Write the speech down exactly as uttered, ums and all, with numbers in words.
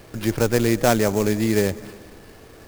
Oggi Fratelli d'Italia vuole dire